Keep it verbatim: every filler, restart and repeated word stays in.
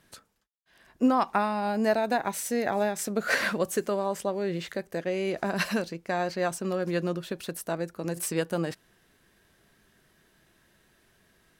No a nerada asi, ale asi bych ocitoval Slavoj Žižka, který říká, že já si nevím jednoduše představit konec světa než